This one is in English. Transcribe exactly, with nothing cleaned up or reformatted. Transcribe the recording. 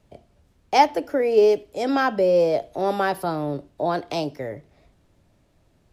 at the crib, in my bed, on my phone, on Anchor.